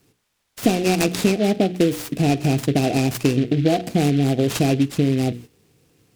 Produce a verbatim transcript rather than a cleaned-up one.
Sonia, I can't wrap up this podcast without asking, what crime novel shall I be queuing up